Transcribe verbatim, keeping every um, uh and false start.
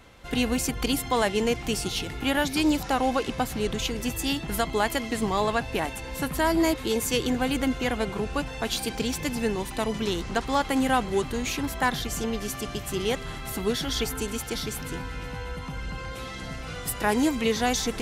превысит три с половиной тысячи. При рождении второго и последующих детей заплатят без малого пять. Социальная пенсия инвалидам первой группы почти триста девяносто рублей. Доплата неработающим старше семидесяти пяти лет свыше шестидесяти шести. В стране в ближайшие